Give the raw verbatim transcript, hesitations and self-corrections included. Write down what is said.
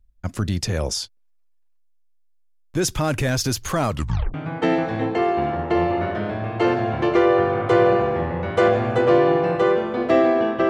for details. This podcast is proud to...